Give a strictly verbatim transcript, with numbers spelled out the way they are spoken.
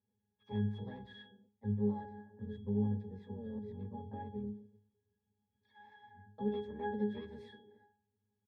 and flesh and blood, and was born into this world as a newborn baby. And we need to remember that Jesus